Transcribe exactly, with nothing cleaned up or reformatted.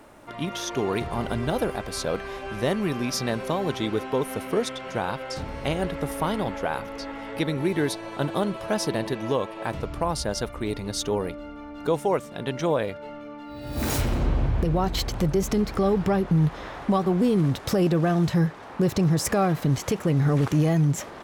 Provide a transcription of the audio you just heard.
each story on another episode, then release an anthology with both the first drafts and the final drafts, giving readers an unprecedented look at the process of creating a story. Go forth and enjoy. They watched the distant glow brighten while the wind played around her, lifting her scarf and tickling her with the ends.